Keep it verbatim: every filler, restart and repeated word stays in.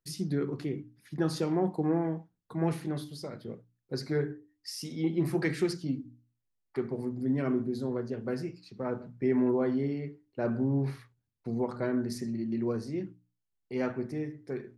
aussi de, OK, financièrement, comment, comment je finance tout ça, tu vois? Parce que si, il, il me faut quelque chose qui, que pour venir à mes besoins, on va dire, basiques. Je sais pas, payer mon loyer, la bouffe, pouvoir quand même laisser les, les loisirs. Et à côté,